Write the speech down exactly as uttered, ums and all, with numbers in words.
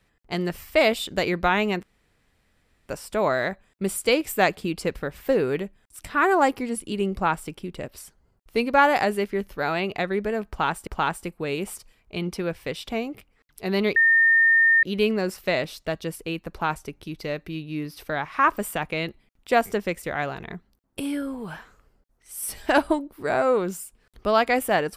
And the fish that you're buying at the store mistakes that Q-tip for food. It's kind of like you're just eating plastic Q-tips. Think about it as if you're throwing every bit of plastic plastic waste into a fish tank, and then you're eating those fish that just ate the plastic Q-tip you used for a half a second just to fix your eyeliner. Ew. So gross. But like I said, it's